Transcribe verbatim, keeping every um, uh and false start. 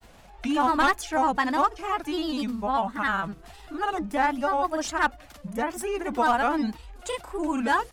قیامت را بنا کردیم با هم، من و دریا و شب در زیر باران که کولان